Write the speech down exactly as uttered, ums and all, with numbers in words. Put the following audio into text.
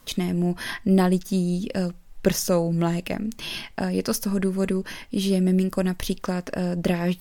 čnému nalití prsou mlékem. Je to z toho důvodu, že miminko například dráždí